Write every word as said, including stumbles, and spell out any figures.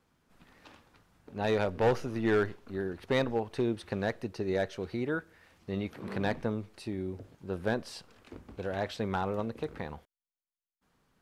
Now you have both of your, your expandable tubes connected to the actual heater. Then you can connect them to the vents that are actually mounted on the kick panel.